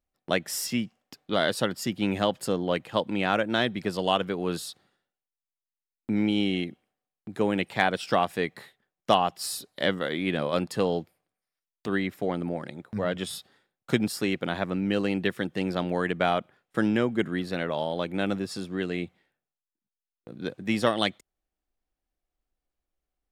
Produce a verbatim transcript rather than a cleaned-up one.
like seeked, I started seeking help to like help me out at night, because a lot of it was me going to catastrophic thoughts ever, you know, until three, four in the morning, where mm-hmm. I just couldn't sleep, and I have a million different things I'm worried about for no good reason at all. Like, none of this is really, th- these aren't like